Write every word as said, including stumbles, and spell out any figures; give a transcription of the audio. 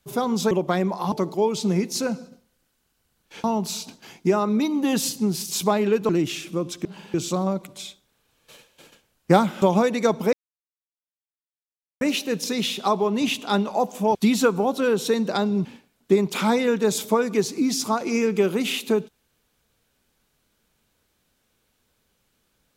Fernseher oder beim der großen Hitze. Arzt, ja, mindestens zwei Liter wird gesagt. Ja, der heutige Predigt richtet sich aber nicht an Opfer. Diese Worte sind an den Teil des Volkes Israel gerichtet.